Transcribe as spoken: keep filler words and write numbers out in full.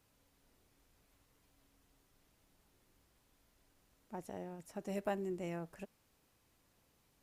맞아요. 저도 해봤는데요.